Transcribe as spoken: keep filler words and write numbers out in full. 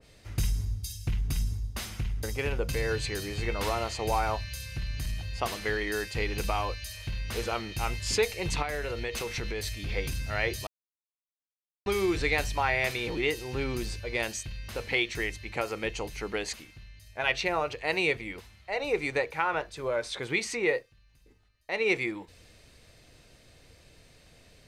We're going to get into the Bears here because they're going to run us a while. Something I'm very irritated about is I'm, I'm sick and tired of the Mitchell Trubisky hate, all right? Like, we didn't lose against Miami. We didn't lose against the Patriots because of Mitchell Trubisky. And I challenge any of you, any of you that comment to us, because we see it, any of you